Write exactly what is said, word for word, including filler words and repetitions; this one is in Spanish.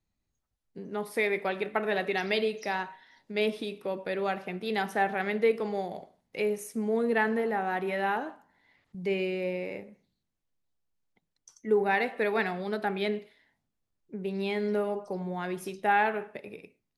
no sé, de cualquier parte de Latinoamérica, México, Perú, Argentina. O sea, realmente como es muy grande la variedad de lugares, pero bueno, uno también viniendo como a visitar.